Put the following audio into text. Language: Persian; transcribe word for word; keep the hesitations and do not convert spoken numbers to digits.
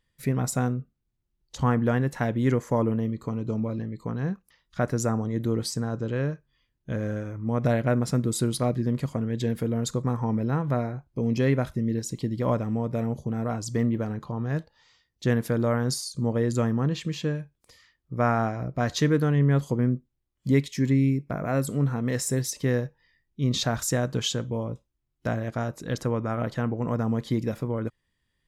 فیلم اصلا تایملاین طبیعی رو فالو نمیکنه، دنبال نمیکنه، خط زمانی درستی نداره. ما در حقیقت مثلا دو سه روز قبل دیدیم که خانم جنیفر لارنس گفت من حاملم و به اونجایی وقتی میرسه که دیگه آدما دارن اون خونه رو از بین میبرن کامل، جنیفر لارنس موقع زایمانش میشه و بچه به دنیا میاد. خب این یک جوری بعد از اون همه استرسی که این شخصیت داشته با در حقیقت ارتباط برقرار کردن با اون آدمایی که یک دفعه وارد